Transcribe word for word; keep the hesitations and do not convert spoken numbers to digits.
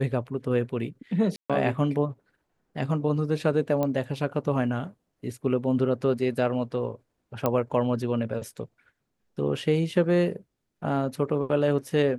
আবেগ আপ্লুত হয়ে পড়ি। হ্যাঁ, আহ, স্বাভাবিক। এখন ব- এখন বন্ধুদের সাথে তেমন দেখা সাক্ষাৎ হয় না। স্কুলে বন্ধুরা তো যে যার মতো সবার কর্মজীবনে ব্যস্ত। তো সেই হিসেবে আহ ছোটবেলায় হচ্ছে